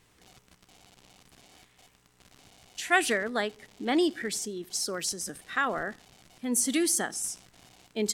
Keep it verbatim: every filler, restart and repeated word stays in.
Treasure, like many perceived sources of power, can seduce us into